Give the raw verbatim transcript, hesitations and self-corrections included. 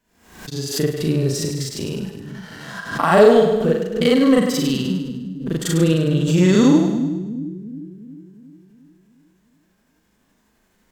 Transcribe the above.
verses fifteen to sixteen. I will put enmity between you